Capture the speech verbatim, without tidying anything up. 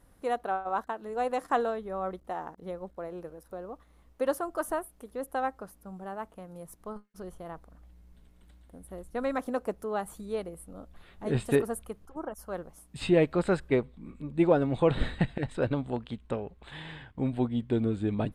ir a trabajar. Le digo, ay, déjalo, yo ahorita llego por él y resuelvo. Pero son cosas que yo estaba acostumbrada a que mi esposo hiciera por mí. Entonces, yo me imagino que tú así eres, ¿no? Hay este, muchas cosas que tú resuelves. Sí, hay cosas que, digo, a lo mejor suena un poquito, un poquito, no sé,